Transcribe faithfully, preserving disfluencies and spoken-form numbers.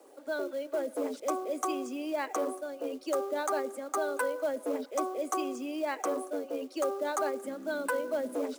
Falei você, esse dia eu sonhei que eu tava sentando em você. Esse dia eu sonhei que eu tava sentando em você.